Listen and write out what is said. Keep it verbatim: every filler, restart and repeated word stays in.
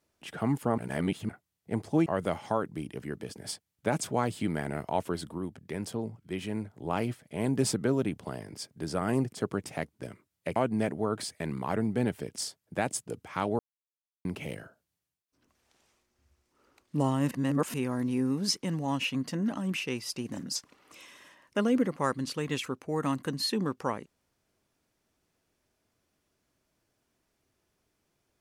which come from an Humana. Employees are the heartbeat of your business. That's why Humana offers group dental, vision, life, and disability plans designed to protect them. Broad networks and modern benefits. That's the power of care. Live member F R News in Washington, I'm Shay Stevens. The Labor Department's latest report on consumer price